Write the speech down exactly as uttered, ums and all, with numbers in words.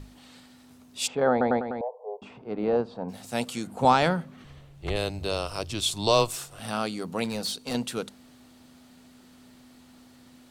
sharing it is. And thank you, choir. And uh, I just love how you're bringing us into it.